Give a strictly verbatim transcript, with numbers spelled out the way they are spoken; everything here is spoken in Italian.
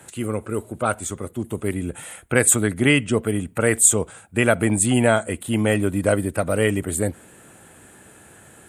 scrivono preoccupati soprattutto per il prezzo del greggio, per il prezzo della benzina, e chi meglio di Davide Tabarelli, presidente